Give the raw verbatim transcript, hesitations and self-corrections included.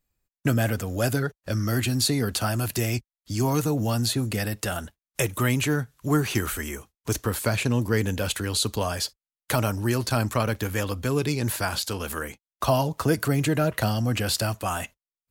No matter the weather, emergency, or time of day, you're the ones who get it done. At Grainger, we're here for you with professional-grade industrial supplies. Count on real-time product availability and fast delivery. Call, click Grainger dot com, or just stop by.